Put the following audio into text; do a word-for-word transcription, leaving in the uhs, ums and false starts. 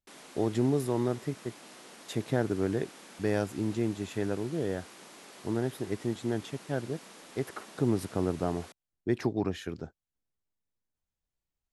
O onları tek tek çekerdi böyle. Beyaz ince ince şeyler oluyor ya. Onların hepsini etin içinden çekerdi. Et kıpkırmızı kalırdı ama. Ve çok uğraşırdı.